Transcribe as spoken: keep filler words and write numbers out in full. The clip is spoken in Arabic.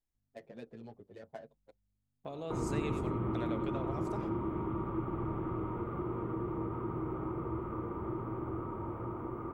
الاكلات اللي ممكن تلاقيها في حياتك. خلاص زي الفل، انا لو كده هروح افتح.